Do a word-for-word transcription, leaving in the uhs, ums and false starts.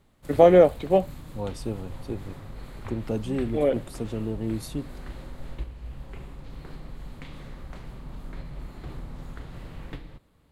de valeur, tu vois. Ouais, c'est vrai, c'est vrai. Comme tu as dit, le Ouais, truc, c'est-à-dire les réussites,